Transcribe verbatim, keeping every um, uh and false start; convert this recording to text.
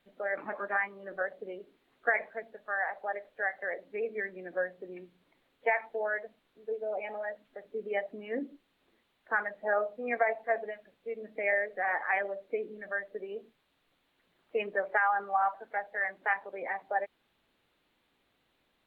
Chancellor at Pepperdine University, Greg Christopher, Athletics Director at Xavier University, Jack Ford, Legal Analyst for C B S News, Thomas Hill, Senior Vice President for Student Affairs at Iowa State University, James O'Fallon, Law Professor and Faculty Athletics